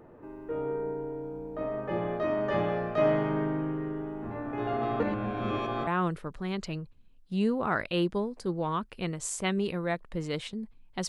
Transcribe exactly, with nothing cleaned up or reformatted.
For planting, you are able to walk in a semi-erect position as